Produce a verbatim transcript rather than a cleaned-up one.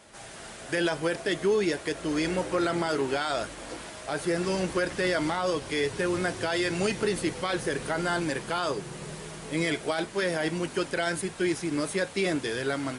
de las fuertes lluvias que tuvimos por la madrugada, haciendo un fuerte llamado que esta es una calle muy principal cercana al mercado, en el cual pues hay mucho tránsito y si no se atiende de la manera